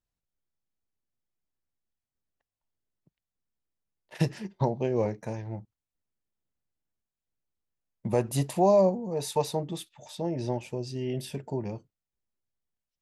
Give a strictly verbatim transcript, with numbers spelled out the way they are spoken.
En vrai, ouais, carrément. Bah, dis-toi, ouais, soixante-douze pour cent, ils ont choisi une seule couleur.